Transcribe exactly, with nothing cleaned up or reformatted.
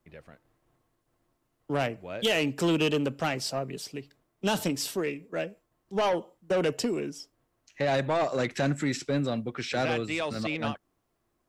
different. Right. What? Yeah, included in the price, obviously. Nothing's free, right? Well, Dota two is. Hey, I bought like ten free spins on Book of Shadows. Is that D L C not